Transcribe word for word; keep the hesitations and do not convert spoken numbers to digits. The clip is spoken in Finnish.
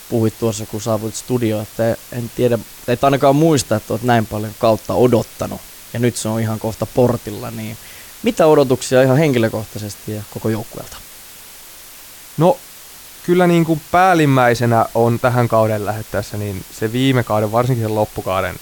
puhuit tuossa, kun saavuit studioon, että en tiedä, et ainakaan muista, että olet näin paljon kautta odottanut. Ja nyt se on ihan kohta portilla, niin mitä odotuksia ihan henkilökohtaisesti ja koko joukkueelta? No, kyllä niin kuin päällimmäisenä on tähän kauden lähdettäessä, niin se viime kauden, varsinkin sen loppukauden